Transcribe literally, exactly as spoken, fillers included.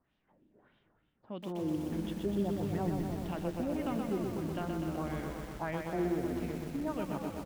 저도 집중력 보면 자기 생리장치 있다는 걸 알고 되게 충격을 받았어요.